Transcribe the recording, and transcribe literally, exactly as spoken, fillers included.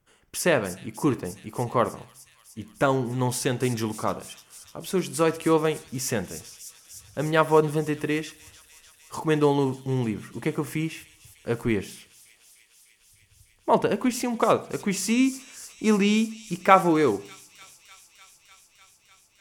Percebem e curtem e concordam. E tão não se sentem deslocadas. Há pessoas de dezoito que ouvem e sentem-se. A minha avó de noventa e três recomendou um, um livro. O que é que eu fiz? Acolher-se. Malta, acolheci um bocado. Acolheci e li e cá vou eu.